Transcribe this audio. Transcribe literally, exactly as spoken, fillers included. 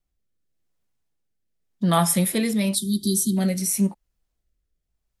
Nossa, infelizmente, eu tô semana de cinco.